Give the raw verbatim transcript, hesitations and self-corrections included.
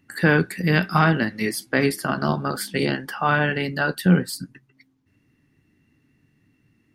Kirk Island is based on almost entirely no tourism.